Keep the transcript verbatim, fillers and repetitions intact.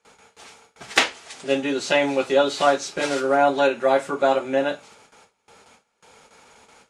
Then do the same with the other side, spin it around, let it dry for about a minute.